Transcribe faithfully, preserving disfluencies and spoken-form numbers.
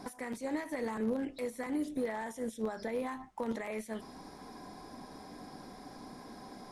Las canciones del álbum están inspiradas en su batalla contra esa enfermedad.